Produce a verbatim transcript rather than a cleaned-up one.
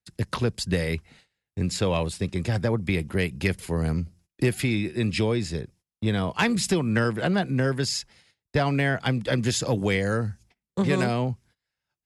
eclipse day. And so I was thinking, God, that would be a great gift for him if he enjoys it. You know, I'm still nervous. I'm not nervous down there. I'm I'm just aware, mm-hmm. you know.